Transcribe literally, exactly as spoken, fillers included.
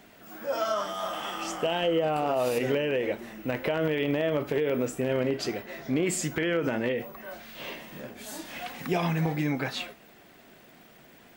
Šta ja, gledaj ga. Na kameri nema prirodnosti, nema ničega. Nisi prirodan, ej. Ja, ne mogu idem u gaći.